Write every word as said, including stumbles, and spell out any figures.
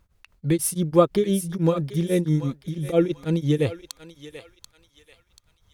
besi buake i cuma gileni i balu itani yele.